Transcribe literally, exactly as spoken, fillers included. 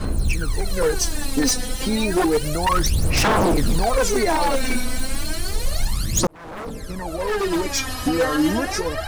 Ignorance is he who ignores, shocking, ignores reality. So in a world in which we are literally